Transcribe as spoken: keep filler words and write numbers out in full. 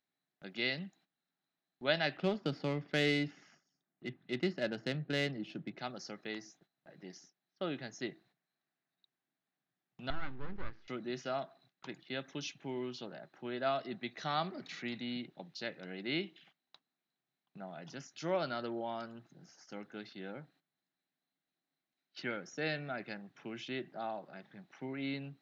Again, when I close the surface, if it is at the same plane, it should become a surface like this. So you can see. Now I'm going to extrude this out. Click here, push pull, so that I pull it out. It becomes a three D object already. Now I just draw another one, a circle here. Here, same, I can push it out, I can pull in.